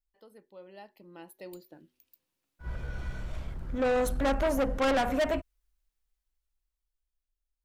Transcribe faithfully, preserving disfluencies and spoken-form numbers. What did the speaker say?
platos de Puebla que más te gustan? Los platos de Puebla, fíjate